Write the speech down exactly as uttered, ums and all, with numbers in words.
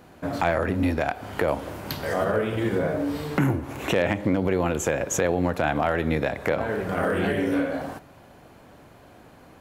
I already knew that. Go. I already knew that. Okay, nobody wanted to say that. Say it one more time. I already knew that. Go. I already, I already knew that.